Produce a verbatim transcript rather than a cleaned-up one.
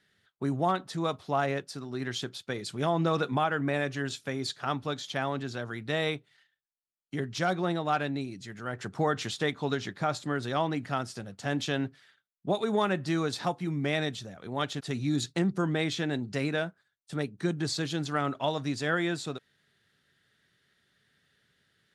We want to apply it to the leadership space. We all know that modern managers face complex challenges every day. You're juggling a lot of needs. Your direct reports, your stakeholders, your customers, they all need constant attention. What we want to do is help you manage that. We want you to use information and data to make good decisions around all of these areas so that